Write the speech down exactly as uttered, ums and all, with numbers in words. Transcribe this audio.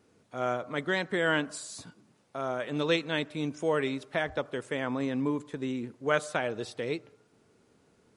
Uh, my grandparents, uh, in the late nineteen forties, packed up their family and moved to the west side of the state.